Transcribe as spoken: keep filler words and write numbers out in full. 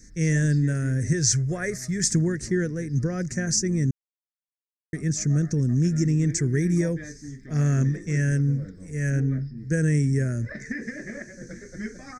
And uh, his wife used to work here at Leighton Broadcasting and instrumental in me getting into radio, um, and and been a uh,